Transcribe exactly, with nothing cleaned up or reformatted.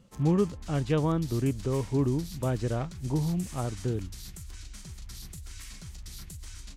ᱢᱩᱲᱩᱫ ᱟᱨᱡᱟᱣᱟᱱ ᱫᱩᱨᱤᱵ ᱫᱚ ᱦᱩᱲᱩ, ᱵᱟᱡᱽᱨᱟ, ᱜᱩᱦᱩᱢ ᱟᱨ ᱫᱟᱹᱞ ᱾